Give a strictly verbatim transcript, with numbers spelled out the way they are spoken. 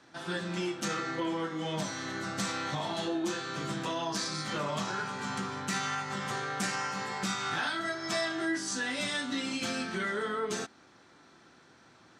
Beneath the boardwalk, call with the boss's daughter. I remember Sandy girl.